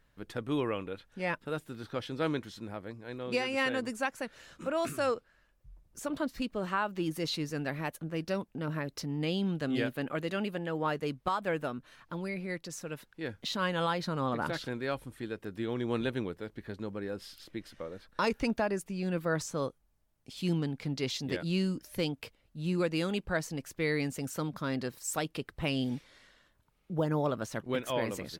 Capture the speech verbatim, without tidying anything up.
a taboo around it. Yeah. So that's the discussions I'm interested in having. I know. Yeah, yeah, no, the exact same. But also, sometimes people have these issues in their heads and they don't know how to name them yeah. even, or they don't even know why they bother them. And we're here to sort of yeah. shine a light on all exactly. of that. Exactly, and they often feel that they're the only one living with it because nobody else speaks about it. I think that is the universal human condition, that yeah. you think you are the only person experiencing some kind of psychic pain when all of us are when experiencing all of us it.